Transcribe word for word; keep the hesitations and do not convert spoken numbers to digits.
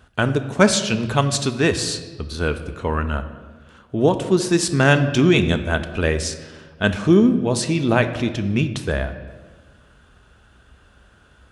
And the question comes to this, observed the coroner. What was this man doing at that place, and who was he likely to meet there?